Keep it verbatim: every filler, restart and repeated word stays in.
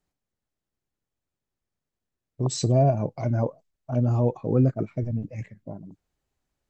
بص بقى، هو- انا هو- انا هو- هقول لك على حاجه من الاخر فعلا.